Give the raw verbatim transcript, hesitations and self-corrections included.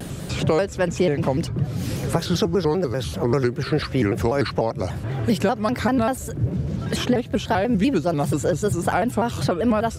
stolz, wenn es hier hinkommt. Was ist so Besonderes an Olympischen Spielen für euch Sportler? Ich glaube, man kann das schlecht beschreiben, wie besonders es ist. Es ist einfach schon immer das